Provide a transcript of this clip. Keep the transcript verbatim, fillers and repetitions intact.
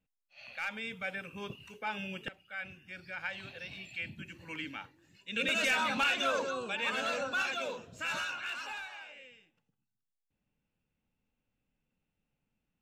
Kami Brotherhood Kupang mengucapkan Dirgahayu R I ke tujuh puluh lima. Indonesia maju, Brotherhood maju. Salam.